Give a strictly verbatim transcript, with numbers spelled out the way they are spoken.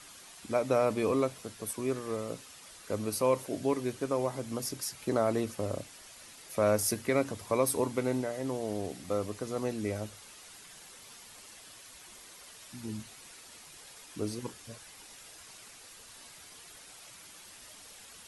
لا ده بيقول لك في التصوير آه، كان بيصور فوق برج كده وواحد ماسك سكينة عليه، ف فالسكينة كانت خلاص قرب ان عينه ب- بكذا ملي يعني. مم. بالظبط.